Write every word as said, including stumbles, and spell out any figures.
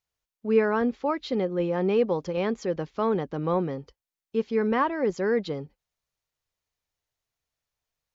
We are unfortunately unable to answer the phone at the moment. If your matter is urgent,